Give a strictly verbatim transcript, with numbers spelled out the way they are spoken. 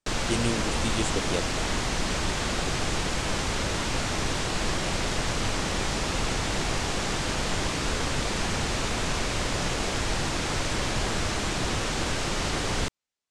tiene un gustillo especial.